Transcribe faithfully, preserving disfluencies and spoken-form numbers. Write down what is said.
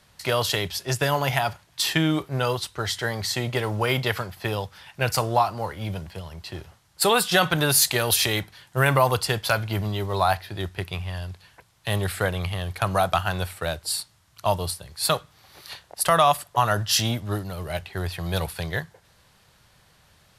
scale shapes is they only have two notes per string, so you get a way different feel, and it's a lot more even feeling too. So let's jump into the scale shape. Remember all the tips I've given you. Relax with your picking hand and your fretting hand. Come right behind the frets, all those things. So start off on our G root note right here with your middle finger.